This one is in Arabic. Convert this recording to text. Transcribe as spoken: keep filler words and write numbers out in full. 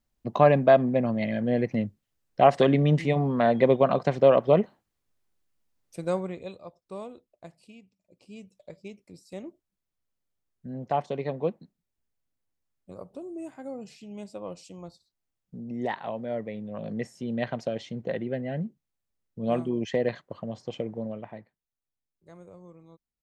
نقارن بقى ما بينهم، يعني ما بين الاثنين. تعرف تقول لي مين فيهم جاب اجوان اكتر في دوري الابطال؟ في دوري الأبطال أكيد أكيد أكيد كريستيانو. مم، تعرف تقول لي كام جول؟ الأبطال مية حاجة وعشرين، مية سبعة وعشرين مثلا. لا، هو مية واربعين. ميسي مية وخمسة وعشرين تقريبا يعني. اه، رونالدو شارخ ب خمستاشر جون ولا حاجه. جامد أوي رونالدو.